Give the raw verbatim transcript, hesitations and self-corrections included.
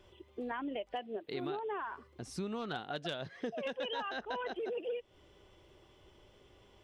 नाम लेता જ નથી. સુનો ના સુનો ના અચ્છા.